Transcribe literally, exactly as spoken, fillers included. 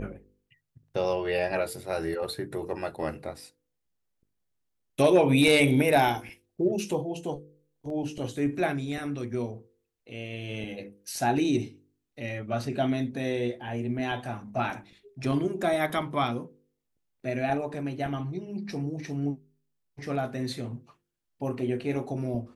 Todo bien, gracias a Dios. ¿Y tú qué me cuentas? Todo bien, mira, justo, justo, justo, estoy planeando yo eh, salir eh, básicamente a irme a acampar. Yo nunca he acampado, pero es algo que me llama mucho, mucho, mu- mucho la atención porque yo quiero como